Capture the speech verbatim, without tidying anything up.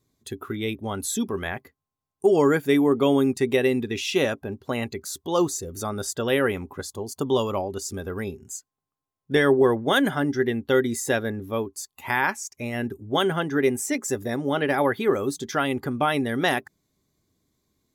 to create one supermech, or if they were going to get into the ship and plant explosives on the stellarium crystals to blow it all to smithereens. There were one hundred thirty-seven votes cast, and one hundred six of them wanted our heroes to try and combine their mech